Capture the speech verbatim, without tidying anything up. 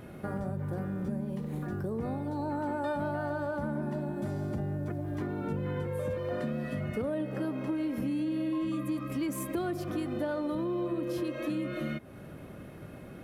Только бы видеть листочки да лучики